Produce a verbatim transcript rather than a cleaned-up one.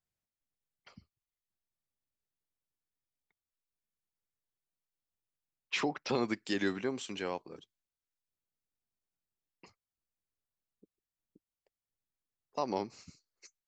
Çok tanıdık geliyor biliyor musun cevaplar? Tamam.